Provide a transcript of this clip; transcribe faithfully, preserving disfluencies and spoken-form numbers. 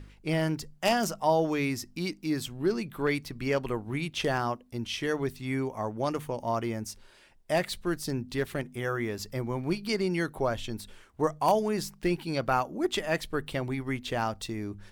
And as always, it is really great to be able to reach out and share with you, our wonderful audience, experts in different areas. And when we get in your questions, we're always thinking about which expert can we reach out to